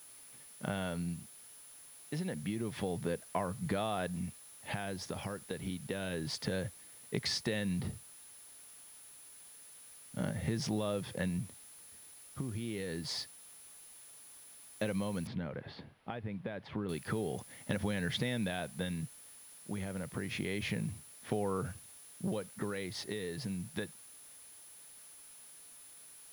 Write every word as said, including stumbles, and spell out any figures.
Um, isn't it beautiful that our God has the heart that he does to extend uh, his love and who he is at a moment's notice? I think that's really cool. And if we understand that, then we have an appreciation for what grace is, and that